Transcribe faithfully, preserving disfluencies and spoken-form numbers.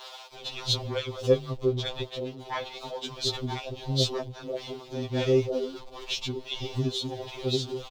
It is a way with him, genetically writing onto his companions, let them be what they may, which to me is odious.